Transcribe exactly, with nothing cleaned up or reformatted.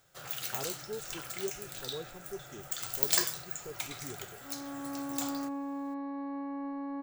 আরোগ্য প্রক্রিয়াটির সময় সম্পর্কে শল্য চিকিৎসক বুঝিয়ে দেবেন।